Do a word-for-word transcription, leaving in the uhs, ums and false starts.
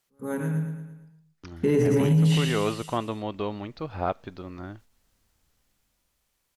Agora, É muito felizmente, curioso quando mudou muito rápido, né?